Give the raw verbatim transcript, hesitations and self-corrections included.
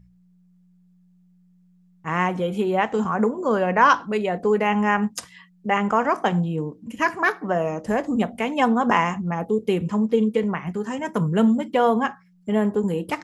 À vậy thì á, tôi hỏi đúng người rồi đó. Bây giờ tôi đang um, đang có rất là nhiều cái thắc mắc về thuế thu nhập cá nhân á bà, mà tôi tìm thông tin trên mạng tôi thấy nó tùm lum hết trơn á, cho nên tôi nghĩ chắc